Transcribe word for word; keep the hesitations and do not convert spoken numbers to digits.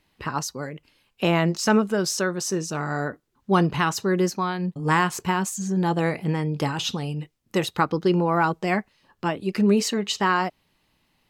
password. And some of those services are one Password is one, LastPass is another, and then Dashlane. There's probably more out there, but you can research that.